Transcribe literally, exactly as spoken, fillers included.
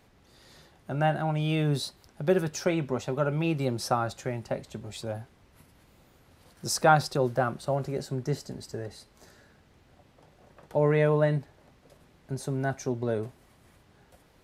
And then I want to use a bit of a tree brush. I've got a medium-sized tree and texture brush there. The sky's still damp, so I want to get some distance to this. Aureolin and some natural blue.